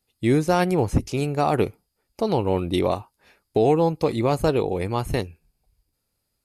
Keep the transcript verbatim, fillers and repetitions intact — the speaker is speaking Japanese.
ユーザーにも責任がある、との論理は、暴論と言わざるを得ません。